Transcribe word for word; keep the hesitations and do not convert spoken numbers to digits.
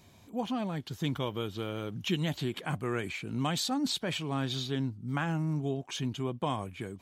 What I like to think of as a genetic aberration, my son specialises in man walks into a bar joke.